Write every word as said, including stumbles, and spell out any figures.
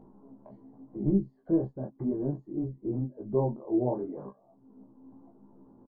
His first appearance is in Dog Warrior.